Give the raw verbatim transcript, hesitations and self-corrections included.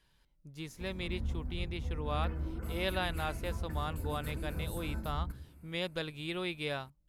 जिसलै मेरी छुट्टियें दी शुरुआत एयरलाइन आसेआ समान गोआने कन्नै होई तां में दलगीर होई गेआ।